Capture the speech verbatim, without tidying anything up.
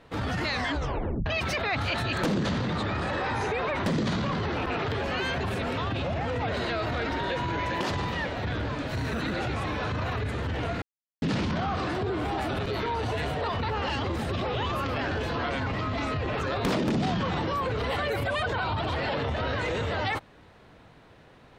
Cameron, what are you doing?